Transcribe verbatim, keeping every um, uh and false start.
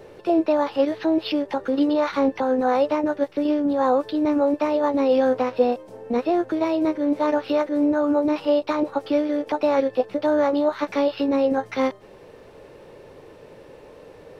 時点ではヘルソン州とクリミア半島の間の物流には大きな問題はないようだぜ。なぜウクライナ軍がロシア軍の主な兵站補給ルートである鉄道網を破壊しないのか。